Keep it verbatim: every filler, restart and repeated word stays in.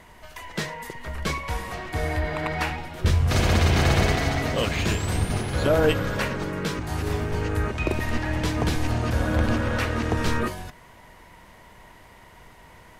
Oh shit. Sorry.